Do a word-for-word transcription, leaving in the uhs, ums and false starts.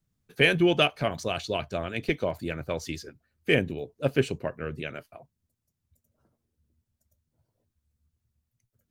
FanDuel.com slash locked on and kick off the N F L season. FanDuel, official partner of the N F L.